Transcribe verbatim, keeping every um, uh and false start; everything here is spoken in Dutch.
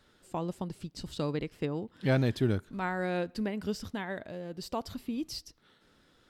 vallen van de fiets of zo, weet ik veel. Ja, nee, tuurlijk. Maar uh, toen ben ik rustig naar uh, de stad gefietst.